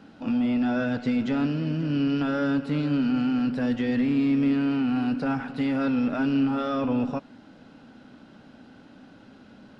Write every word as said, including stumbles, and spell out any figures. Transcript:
مؤمنات جنات تجري من تحتها الأنهار